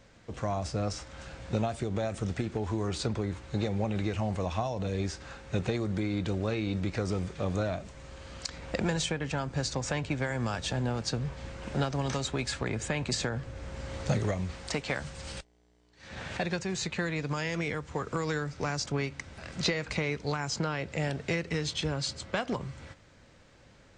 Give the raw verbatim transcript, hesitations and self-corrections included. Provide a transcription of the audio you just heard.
the process, then I feel bad for the people who are simply, again, wanting to get home for the holidays, that they would be delayed because of, of that. Administrator John Pistole, thank you very much. I know it's a, another one of those weeks for you. Thank you, sir. Thank you, Robin. Take care. Had to go through security at the Miami airport earlier last week, J F K last night, and it is just bedlam.